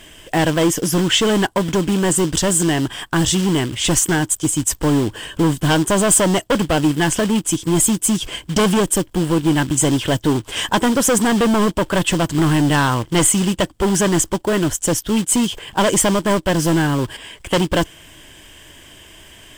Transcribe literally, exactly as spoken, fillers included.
Airways zrušili na období mezi březnem a říjnem šestnáct tisíc spojů. Lufthansa zase neodbaví v následujících měsících devět set původně nabízených letů. A tento seznam by mohl pokračovat mnohem dál. Nesílí tak pouze nespokojenost cestujících, ale i samotného personálu, který pracuje